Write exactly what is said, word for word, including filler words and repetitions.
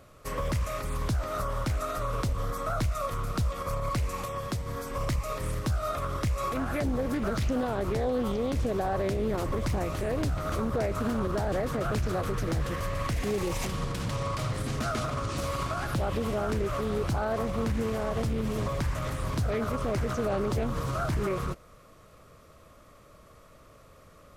इनके अंदर भी बचपना आ गया और ये चला रहे हैं यहाँ पे साइकिल। इनको आई थिंक मज़ा आ रहा है साइकिल चलाते चलाते। ये देखिए वापस राउंड लेके ये आ रहे हैं आ रहे हैं और इनकी साइकिल चलाने का लेके